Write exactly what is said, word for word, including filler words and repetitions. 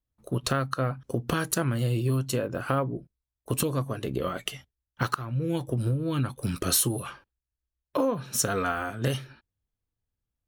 kutaka kupata mayai yote ya dhahabu kutoka kwa ndege wake. Akaamua kumuua na kumpasua. Oh, salale!